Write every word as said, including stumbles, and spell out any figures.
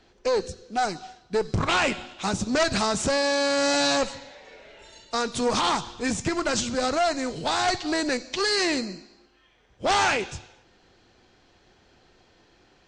eight, nine. The bride has made herself, and to her is given that she should be arrayed in white linen, clean, white.